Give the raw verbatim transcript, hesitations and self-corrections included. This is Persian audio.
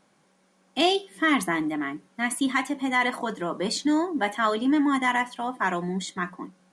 ای فرزند من، نصیحت پدر خود را بشنو و تعالیم مادرت را فراموش مکن.